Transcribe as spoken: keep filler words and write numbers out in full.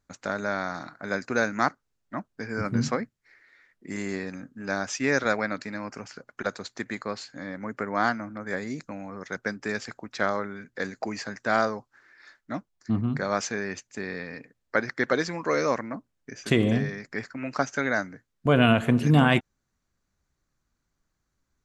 hasta la, a la altura del mar, ¿no? Desde donde Ujú. soy. Y en la sierra, bueno, tiene otros platos típicos eh, muy peruanos, ¿no? De ahí, como de repente has escuchado el, el cuy saltado, ¿no? Que Ujú. a base de este, parece, que parece un roedor, ¿no? Es Sí. este, que es como un hámster grande. Bueno, en Es Argentina muy, hay